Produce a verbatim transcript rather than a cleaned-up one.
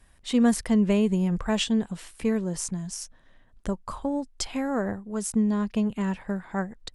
She must convey the impression of fearlessness, though cold terror was knocking at her heart.